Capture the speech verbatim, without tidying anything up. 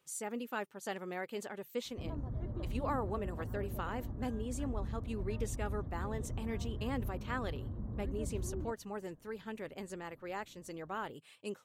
seventy-five percent of Americans are deficient in. If you are a woman over thirty-five, magnesium will help you rediscover balance, energy, and vitality. Magnesium supports more than three hundred enzymatic reactions in your body, including